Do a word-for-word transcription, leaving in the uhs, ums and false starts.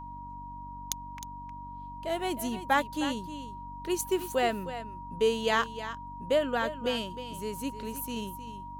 Kebe di paki Kristi fuem beya beluakben Jésus Kristi